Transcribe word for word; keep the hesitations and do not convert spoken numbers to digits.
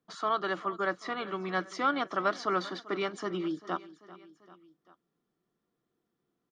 Sono delle folgorazioni e illuminazioni attraverso la sua esperienza di vita.